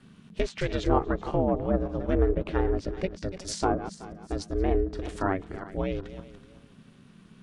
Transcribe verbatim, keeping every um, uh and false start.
History does not record whether the women became as addicted to soap as the men to the fragrant weed.